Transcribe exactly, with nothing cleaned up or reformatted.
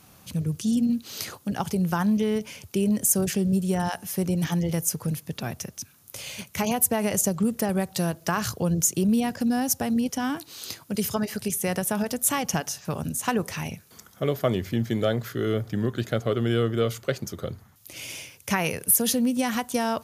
Technologien und auch den Wandel, den Social Media für den Handel der Zukunft bedeutet. Kai Herzberger ist der Group Director Dach und E M E A Commerce bei Meta und ich freue mich wirklich sehr, dass er heute Zeit hat für uns. Hallo Kai. Hallo Fanny, vielen, vielen Dank für die Möglichkeit, heute mit dir wieder sprechen zu können. Kai, Social Media hat ja